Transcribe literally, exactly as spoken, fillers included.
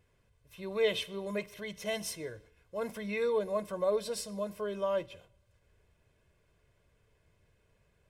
If you wish, we will make three tents here, one for you and one for Moses and one for Elijah.